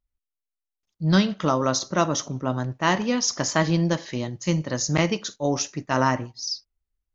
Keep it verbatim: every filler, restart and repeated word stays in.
No inclou les proves complementàries que s'hagin de fer en centres mèdics o hospitalaris.